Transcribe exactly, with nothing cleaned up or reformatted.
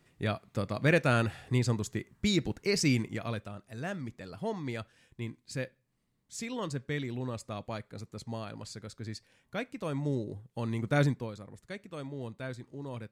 ja tota, vedetään niin sanotusti piiput esiin ja aletaan lämmitellä hommia, niin se, silloin se peli lunastaa paikkansa tässä maailmassa, koska siis kaikki toi muu on niinku täysin toisarvoista. Kaikki toi muu on täysin unohdettu.